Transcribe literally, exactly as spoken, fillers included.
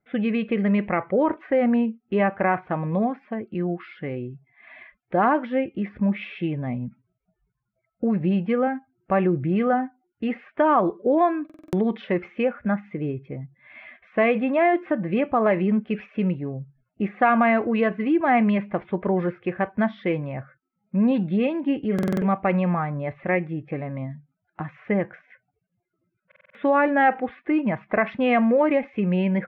с удивительными пропорциями и окрасом носа и ушей. Также и с мужчиной. Увидела, полюбила, и стал он лучше всех на свете. Соединяются две половинки в семью, и самое уязвимое место в супружеских отношениях не деньги и взаимопонимание с родителями, а секс. Сексуальная пустыня страшнее моря семейных